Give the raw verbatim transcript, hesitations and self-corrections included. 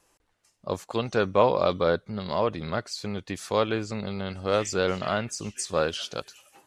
Aufgrund der Bauarbeiten im Audimax findet die Vorlesung in den Hörsälen eins und zwei statt.